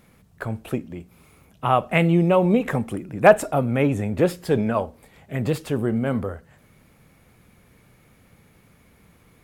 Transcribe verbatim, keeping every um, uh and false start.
completely. Uh, and you know me completely. That's amazing just to know and just to remember